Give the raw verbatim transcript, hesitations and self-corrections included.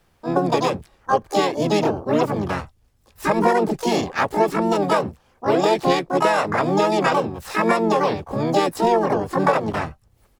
운동대는 업계 일 위로 올라섭니다. 삼성은 특히 앞으로 삼 년간 원래 계획보다 만 명이 많은 사만 명을 공개 채용으로 선발합니다.